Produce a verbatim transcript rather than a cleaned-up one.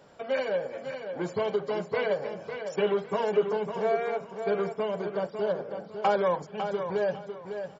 Le sang de ton père, c'est le sang de ton frère, c'est le sang de ta sœur. Alors, s'il te plaît,